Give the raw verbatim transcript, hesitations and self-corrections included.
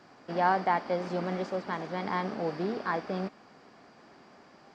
Yeah, that is human resource management and O B. I think